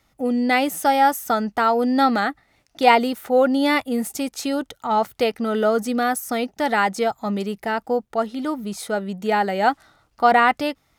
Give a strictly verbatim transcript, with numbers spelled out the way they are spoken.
उन्नाइस सय सन्ताउन्नमा California institute of टेक्नोलोजीमा संयुक्त राज्य अमेरिकाको पहिलो विश्वविद्यालय कराटे